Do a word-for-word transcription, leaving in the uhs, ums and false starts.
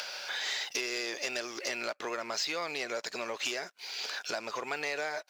Eh, en, el, en la programación y en la tecnología, la mejor manera